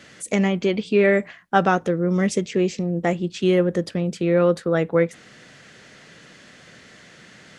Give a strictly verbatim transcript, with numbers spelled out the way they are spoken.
And I did hear about the rumor situation that he cheated with the twenty-two year old who like works